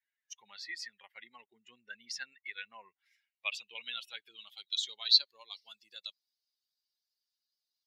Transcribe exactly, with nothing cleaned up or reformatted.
dos coma sis si ens referim al conjunt de Nissan i Renault. Percentualment es tracta d'una afectació baixa, però la quantitat